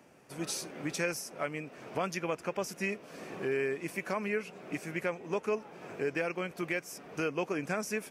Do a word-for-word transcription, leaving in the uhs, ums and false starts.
Which, which has, I mean, one gigawatt capacity. Uh, if we come here, if we become local, uh, they are going to get the local intensive.